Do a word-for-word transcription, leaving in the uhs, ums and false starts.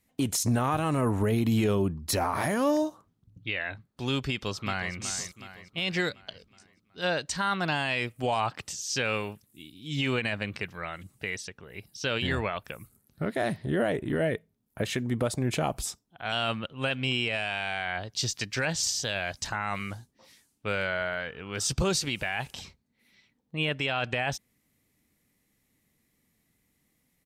It's not on a radio dial? Yeah, blew people's minds. People's minds. Andrew, uh, Tom and I walked so you and Evan could run, basically. So yeah. You're welcome. Okay, you're right, you're right. I shouldn't be busting your chops. Um, let me uh, just address uh, Tom. Uh, was supposed to be back. He had the audacity.